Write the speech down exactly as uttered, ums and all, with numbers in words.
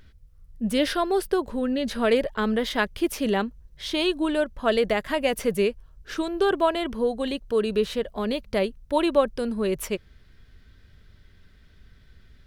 যে সমস্ত ঘূর্ণিঝড়ের আমরা সাক্ষী ছিলাম, সেইগুলোর ফলে দেখা গেছে যে, সুন্দরবনের ভৌগোলিক পরিবেশের অনেকটাই পরিবর্তন হয়েছে।